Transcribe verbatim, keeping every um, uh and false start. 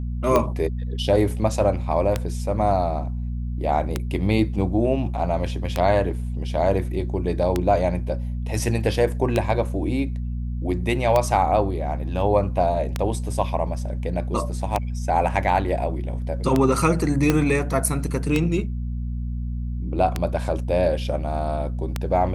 اه. كنت شايف مثلا حواليا في السماء يعني كمية نجوم، انا مش مش عارف مش عارف ايه كل ده، ولا يعني انت تحس ان انت شايف كل حاجة فوقيك، والدنيا واسعة قوي، يعني اللي هو انت انت وسط صحراء مثلا، كأنك وسط صحراء بس على حاجة عالية قوي لو طب فاهم. ودخلت الدير اللي هي بتاعت سانت كاترين دي؟ لا ما دخلتهاش، انا كنت بعمل